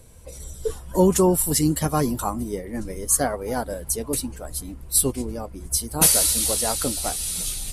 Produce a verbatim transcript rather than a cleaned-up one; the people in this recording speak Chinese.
欧洲复兴开发银行也认为塞尔维亚的结构性转型速度要比其他转型国家更快。